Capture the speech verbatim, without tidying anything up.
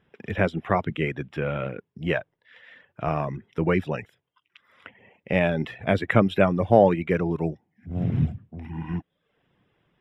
it hasn't propagated uh, yet, um, the wavelength. And as it comes down the hall, you get a little